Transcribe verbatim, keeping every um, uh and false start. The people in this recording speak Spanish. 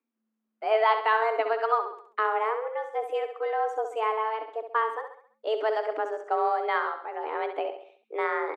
Exactamente, fue como, abrámonos de círculo social a ver qué pasa. Y pues lo que pasó es como, no, pues obviamente nada,